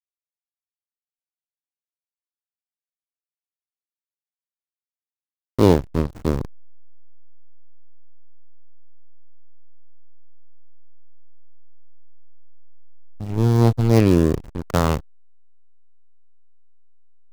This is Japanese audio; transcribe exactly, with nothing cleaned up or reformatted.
うんうんうん。自分を褒める時間。